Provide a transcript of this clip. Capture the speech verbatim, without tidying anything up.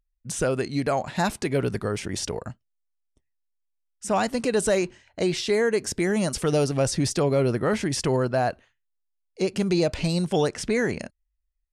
so that you don't have to go to the grocery store. So I think it is a, a shared experience for those of us who still go to the grocery store that it can be a painful experience.